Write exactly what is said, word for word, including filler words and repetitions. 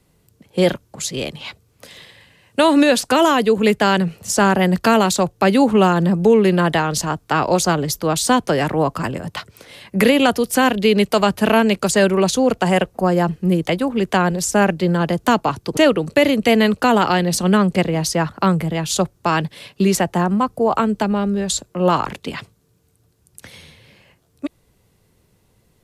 herkkusieniä. No myös kalaa juhlitaan. Saaren kalasoppajuhlaan Bullinadaan saattaa osallistua satoja ruokailijoita. Grillatut sardiinit ovat rannikkoseudulla suurta herkkua ja niitä juhlitaan sardinade-tapahtuma. Seudun perinteinen kala-aines on ankerias ja ankeriassoppaan lisätään makua antamaan myös laardia.